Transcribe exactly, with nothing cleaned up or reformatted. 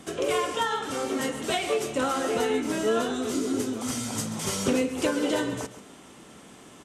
Baby, darling, love. You make jump, jump.